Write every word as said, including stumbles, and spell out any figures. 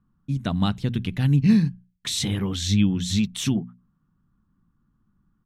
ή τα μάτια του και κάνει «Ξέρω ζιου ζιτσού».